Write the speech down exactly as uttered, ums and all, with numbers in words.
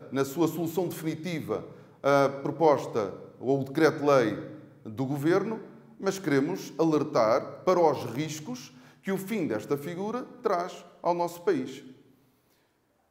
na sua solução definitiva, a proposta ou o decreto-lei do Governo, mas queremos alertar para os riscos que o fim desta figura traz ao nosso país.